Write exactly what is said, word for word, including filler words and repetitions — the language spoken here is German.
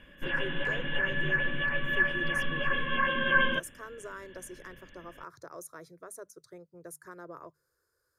Für jedes Übel. Das kann sein, dass ich einfach darauf achte, ausreichend Wasser zu trinken. Das kann aber auch